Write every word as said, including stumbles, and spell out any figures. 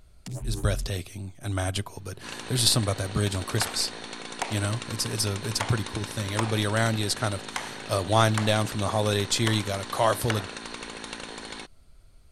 is breathtaking and magical. But there's just something about that bridge on Christmas. You know, it's it's a it's a pretty cool thing. Everybody around you is kind of uh, winding down from the holiday cheer. You got a car full of